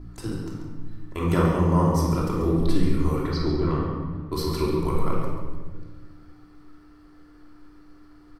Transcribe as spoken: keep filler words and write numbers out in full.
Tid. En gammal man som berättade om otyg i de mörka skogarna och som trodde på det själv.